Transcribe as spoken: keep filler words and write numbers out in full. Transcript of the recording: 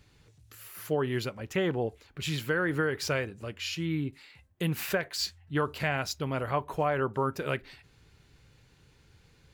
four years at my table, but she's very, very excited. Like, she infects your cast no matter how quiet or burnt. Like,